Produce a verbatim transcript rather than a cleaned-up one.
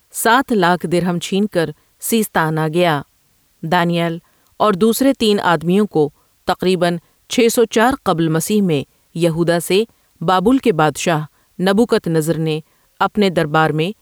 سات لاکھ درہم چھین کر سیستان آ گیا دانیال اور دوسرے تین آدمیوں کو تقریباً چھ سو چار قبل مسیح میں یہوداہ سے بابل کے بادشاہ نبوکدنضر نے اپنے دربار میں